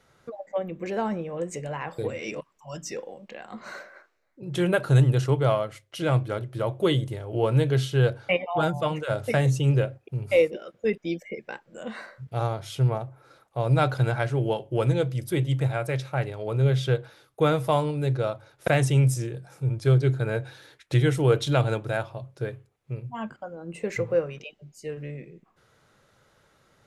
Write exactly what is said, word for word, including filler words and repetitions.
说你不知道你游了几个来对，回，游了多久，这样。就是那可能你的手表质量比较比较贵一点，我那个是没官有，方的最低翻新的，嗯。配的，最低配版的。啊，是吗？哦，那可能还是我我那个比最低配还要再差一点，我那个是官方那个翻新机，嗯，就就可能的确是我的质量可能不太好，对，嗯那可能确实会嗯有一定的几率。